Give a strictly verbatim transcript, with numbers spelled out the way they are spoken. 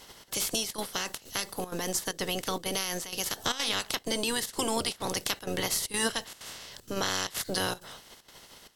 Het is niet zo vaak, hè, komen mensen de winkel binnen en zeggen ze, ah ja, ik heb een nieuwe schoen nodig, want ik heb een blessure. Maar de